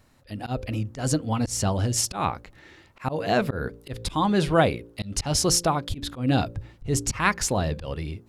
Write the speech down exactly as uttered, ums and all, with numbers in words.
and up, and he doesn't want to sell his stock. However, if Tom is right and Tesla stock keeps going up, his tax liability